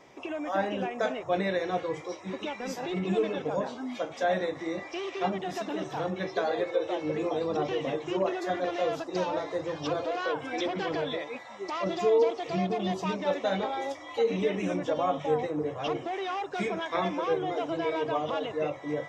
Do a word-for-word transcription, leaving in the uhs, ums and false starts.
Kilometre की line तक बने रहना दोस्तों की इस वीडियो में बहुत सच्चाई रहती है। हम किसी के धर्म के टारगेट करके वीडियो नहीं बनाते भाई, जो अच्छा करता है उसके लिए बनाते, जो बुरा करता है उसके लिए भी बनाते, और जो हिंदू मुस्लिम करता है ना उसके लिए भी हम जवाब देते हैं मेरे भाई। फिर काम